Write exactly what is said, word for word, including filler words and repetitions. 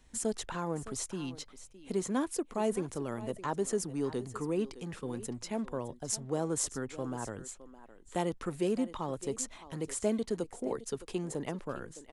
such power and prestige, it is not surprising to learn that abysses wielded great influence in temporal as well as spiritual matters, that it pervaded politics and extended to the courts of kings and emperors,